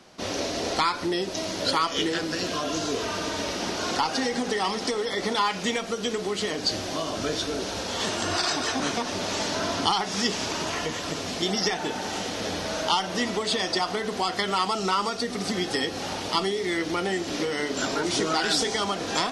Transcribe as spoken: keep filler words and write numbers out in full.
কাক নেই, সাপ নেই। কাছে এখান থেকে আমি তো এখানে আট দিন আপনার জন্য বসে আছি। আট দিন ইনি জানেন, আট দিন বসে আছে। আপনার একটু কারণ আমার নাম আছে পৃথিবীতে, আমি মানে বাইশ থেকে আমার হ্যাঁ